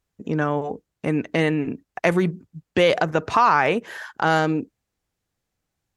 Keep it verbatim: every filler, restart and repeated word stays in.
you know, in, in every bit of the pie, um,